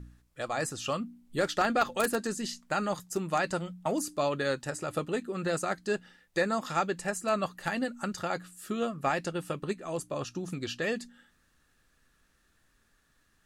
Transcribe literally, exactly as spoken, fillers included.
Wer weiß es schon? Jörg Steinbach äußerte sich dann noch zum weiteren Ausbau der Tesla-Fabrik und er sagte, dennoch habe Tesla noch keinen Antrag für weitere Fabrikausbaustufen gestellt.